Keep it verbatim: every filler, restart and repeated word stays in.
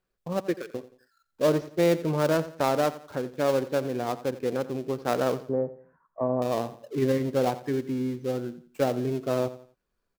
वहाँ पे करो और इसमें तुम्हारा सारा खर्चा-वर्चा मिला कर के ना तुमको सारा उसमें अ, इवेंट और एक्टिविटीज़ और ट्रैवलिंग का